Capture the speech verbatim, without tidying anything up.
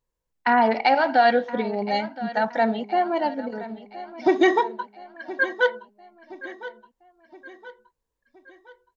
Ah, eu eu adoro frio, né? Então, pra mim tá maravilhoso.